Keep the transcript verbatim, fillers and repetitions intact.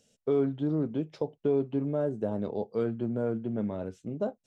öldürürdü. Çok da öldürmezdi. Hani o öldürme öldürmeme arasında.